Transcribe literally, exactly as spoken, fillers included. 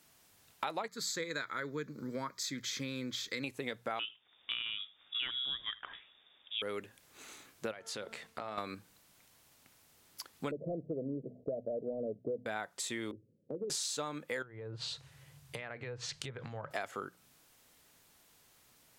I'd like to say that I wouldn't want to change anything about the road that I took. Um, when it comes to the music stuff, I'd want to go back to I guess, some areas and I guess give it more effort.